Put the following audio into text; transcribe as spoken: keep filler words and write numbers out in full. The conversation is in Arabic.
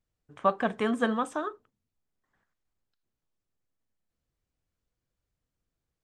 تفكر تنزل مثلا؟